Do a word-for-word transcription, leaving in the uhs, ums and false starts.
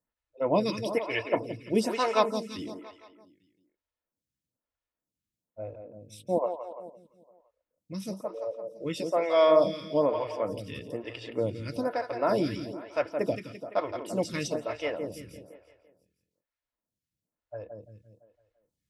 わざわざ来てくれたお医者さんがっていう。はいはいはい。そうなんです。まさか、お医者さんがわざわざオフィスまで来て点滴してくれるのなかなかやっぱない。たぶん、多分うちの会社だけなんですよね。はいはいはい。